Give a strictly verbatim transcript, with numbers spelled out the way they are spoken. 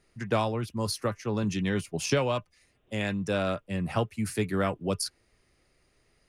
dollars, most structural engineers will show up and uh, and help you figure out what's